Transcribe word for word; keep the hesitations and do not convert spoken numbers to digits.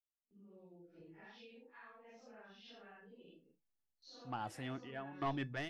no Crime e Castigo, há um personagem chamado Dimitri. Só que Massa, e é um e é um nome bem